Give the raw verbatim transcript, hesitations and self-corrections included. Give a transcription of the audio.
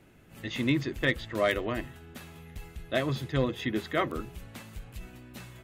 and she needs it fixed right away. That was until she discovered